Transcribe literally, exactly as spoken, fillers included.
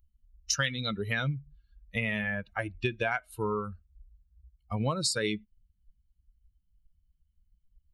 training under him. And I did that for, I want to say,